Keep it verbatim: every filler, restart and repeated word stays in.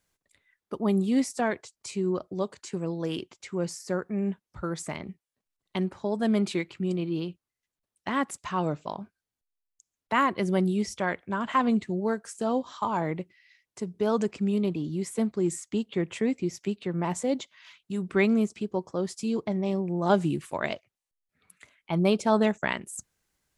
But when you start to look to relate to a certain person and pull them into your community, that's powerful. That is when you start not having to work so hard to build a community. You simply speak your truth, you speak your message, you bring these people close to you, and they love you for it. And they tell their friends.